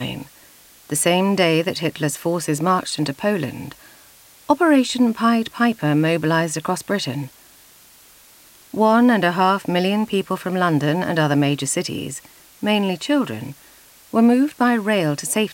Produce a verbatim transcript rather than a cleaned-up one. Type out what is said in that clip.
the same day that Hitler's forces marched into Poland, Operation Pied Piper mobilised across Britain. One and a half million people from London and other major cities, mainly children, were moved by rail to safety